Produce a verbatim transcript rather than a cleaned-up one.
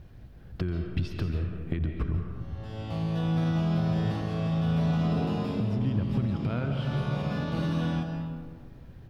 de pistolets et de plomb. On vous lit la première page.